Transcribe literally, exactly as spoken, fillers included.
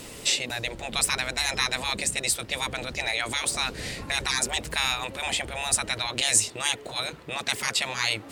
Și din punctul ăsta de vedere, într-adevăr, o chestie distructivă pentru tine. Eu vreau să transmit că, în primul și în primul rând, să te droghezi nu e cool, nu te face mai